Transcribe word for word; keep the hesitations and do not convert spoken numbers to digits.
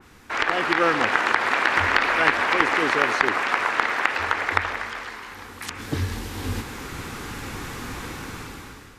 Thank you very much. Thank you. Please, please have a seat.